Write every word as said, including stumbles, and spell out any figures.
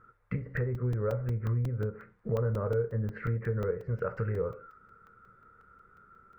These pedigree roughly agree with one another in the three generations after Leod.